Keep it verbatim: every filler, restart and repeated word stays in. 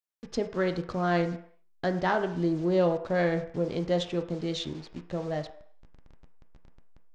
temporary decline undoubtedly will occur when industrial conditions become less